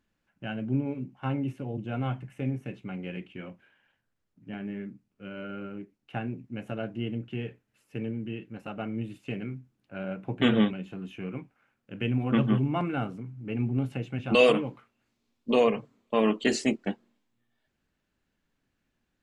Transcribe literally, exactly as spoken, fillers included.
Yani bunun hangisi olacağını artık senin seçmen gerekiyor. Yani e, kend, mesela diyelim ki senin bir mesela ben müzisyenim, e, Hı popüler hı. olmaya çalışıyorum. E, benim Hı orada hı. bulunmam lazım. Benim bunu seçme şansım Doğru. yok. Doğru. Doğru. Kesinlikle.